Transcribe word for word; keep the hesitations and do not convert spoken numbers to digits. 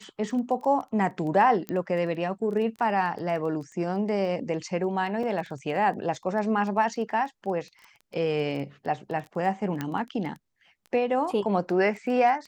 es un poco natural lo que debería ocurrir para la evolución de- del ser humano y de la sociedad. Las cosas más básicas, pues eh, las, las puede hacer una máquina. Pero, Sí, como tú decías,